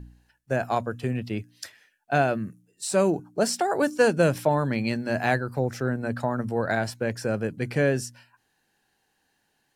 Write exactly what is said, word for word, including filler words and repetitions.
that opportunity. Um, so let's start with the the farming and the agriculture and the carnivore aspects of it, because